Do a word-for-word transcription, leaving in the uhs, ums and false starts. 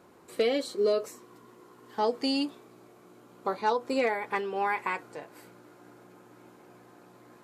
Fish looks healthy or healthier and more active.